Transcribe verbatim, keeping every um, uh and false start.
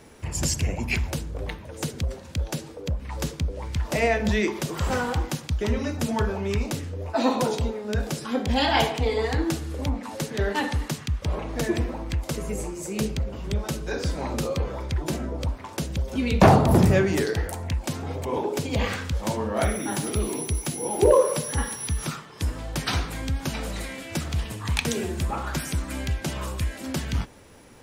This is cake. Hey, Angie. Huh? Can you lift more than me? Oh, how much can you lift? I bet I can. Oh, here. Okay. Is this easy? Can you lift this one though? Ooh. You mean both? Heavier. Both? Yeah. Alrighty, uh, blue. Whoa. I need a box.